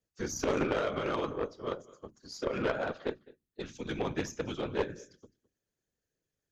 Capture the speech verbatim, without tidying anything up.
Tout seul, là, malheureusement, tu vois, tu te retrouves tout seul là, après. Et ils font demander si tu as besoin d'aide.